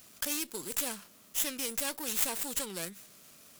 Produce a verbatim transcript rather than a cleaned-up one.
可以补个觉，顺便照顾一下负重人。